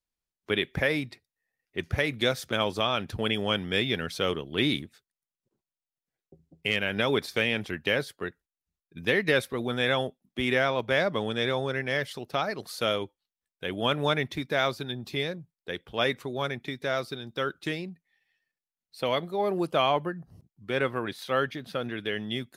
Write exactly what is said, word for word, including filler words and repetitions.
but it paid it paid Gus Malzahn twenty-one million dollars or so to leave. And I know its fans are desperate. They're desperate when they don't beat Alabama, when they don't win a national title. So they won one in two thousand ten. They played for one in two thousand thirteen. So I'm going with Auburn. Bit of a resurgence under their new